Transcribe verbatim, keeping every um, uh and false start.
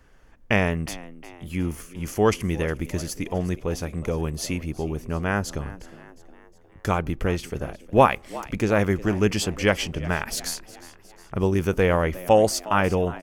And you've you forced me there because it's the only place I can go and see people with no mask on. God be praised for that. Why? Because I have a religious objection to masks. I believe that they are a false idol